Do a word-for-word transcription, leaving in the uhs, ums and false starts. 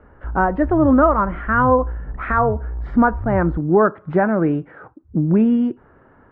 Uh, just a little note on how how SmutSlams work generally. We